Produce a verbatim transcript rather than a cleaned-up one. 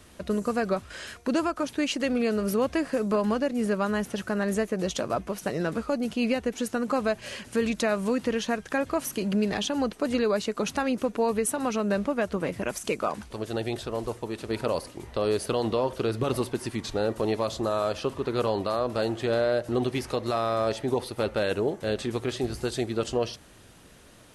ratunkowego. Budowa kosztuje siedem milionów złotych, bo modernizowana jest też kanalizacja deszczowa. Powstanie nowy chodnik i wiaty przystankowe, wylicza wójt Ryszard Kalkowski. Gmina Szemut podzieliła się kosztami po połowie samorządem powiatu wejherowskiego. To będzie największe rondo w powiecie wejherowskim. To jest rondo, które jest bardzo specyficzne, ponieważ na środku tego ronda będzie lądowisko dla śmigłowców L P R u, czyli w okresie niedostatecznej widoczności